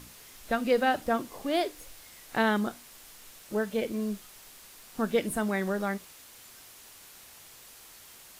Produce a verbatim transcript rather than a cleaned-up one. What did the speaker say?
Don't give up. Don't quit. Um, we're getting, we're getting somewhere, and we're learning.